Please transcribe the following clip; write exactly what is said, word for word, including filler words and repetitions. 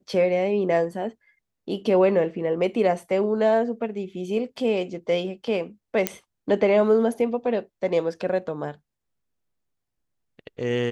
chévere adivinanzas. Y que bueno, al final me tiraste una súper difícil que yo te dije que pues no teníamos más tiempo, pero teníamos que retomar.